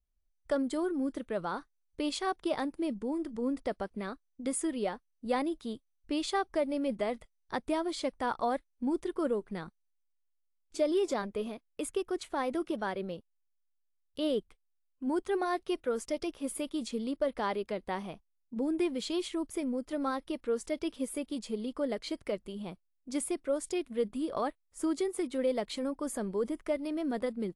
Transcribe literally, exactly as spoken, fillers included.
कमजोर मूत्र प्रवाह, पेशाब के अंत में बूंद बूंद टपकना, डिसूरिया यानी कि पेशाब करने में दर्द, अत्यावश्यकता और मूत्र को रोकना। चलिए जानते हैं इसके कुछ फायदों के बारे में। एक, मूत्रमार्ग के प्रोस्टेटिक हिस्से की झिल्ली पर कार्य करता है। बूंदें विशेष रूप से मूत्रमार्ग के प्रोस्टेटिक हिस्से की झिल्ली को लक्षित करती हैं, जिससे प्रोस्टेट वृद्धि और सूजन से जुड़े लक्षणों को संबोधित करने में मदद मिलती है।